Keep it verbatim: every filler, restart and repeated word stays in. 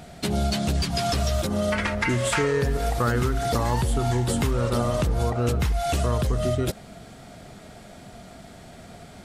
पीछे private shops, books वगैरह और प्रॉपर्टी के